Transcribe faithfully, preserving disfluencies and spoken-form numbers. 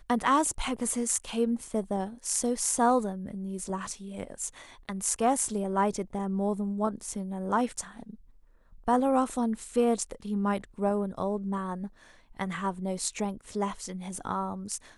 And as Pegasus came thither so seldom in these latter years, and scarcely alighted there more than once in a lifetime, Bellerophon feared that he might grow an old man, and have no strength left in his arms